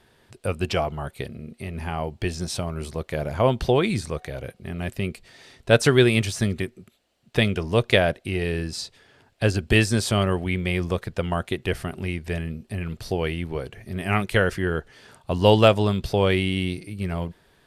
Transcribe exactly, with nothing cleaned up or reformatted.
of the job market and, and how business owners look at it, how employees look at it. And I think that's a really interesting to, thing to look at is, as a business owner, we may look at the market differently than an employee would. And I don't care if you're a low-level employee, you know,